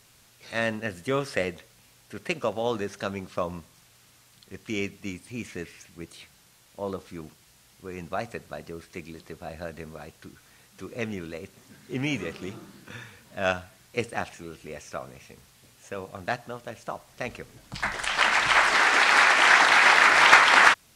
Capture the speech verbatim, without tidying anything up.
And as Joe said, to think of all this coming from the PhD thesis, which all of you were invited by Joe Stiglitz, if I heard him right, to, to emulate immediately, uh, it's absolutely astonishing. So on that note, I stop. Thank you.